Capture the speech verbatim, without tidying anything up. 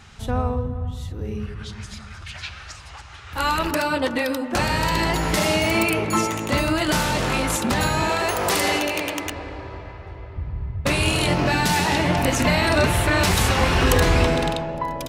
So sweet. I'm gonna do bad things, do it like it's nothing. Being bad has never felt so good.